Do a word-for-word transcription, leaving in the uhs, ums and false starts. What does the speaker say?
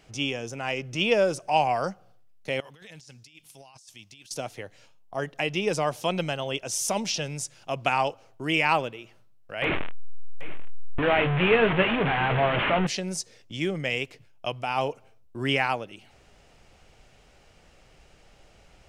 ideas. And ideas are, okay, we're going to get into some deep philosophy, deep stuff here. Our ideas are fundamentally assumptions about reality, right? Your ideas that you have are assumptions you make about reality.